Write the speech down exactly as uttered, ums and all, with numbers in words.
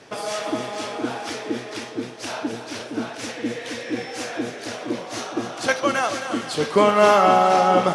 چه کنم چه کنم